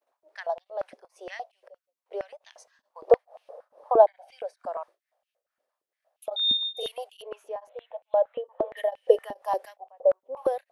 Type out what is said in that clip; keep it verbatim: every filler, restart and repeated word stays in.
kalangan lanjut usia juga prioritas untuk penularan virus corona. Ini diinisiasi Ketua Tim Penggerak P K K Kabupaten Jember,